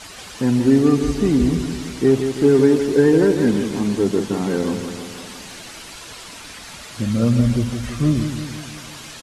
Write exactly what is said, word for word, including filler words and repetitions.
and we will see if there is a legend under the dial. The moment of truth